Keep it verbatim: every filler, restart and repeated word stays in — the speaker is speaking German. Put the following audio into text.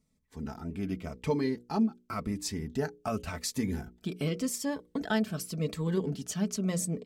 Von der Angelika Thumme am A B C der Alltagsdinge. Die älteste und einfachste Methode, um die Zeit zu messen,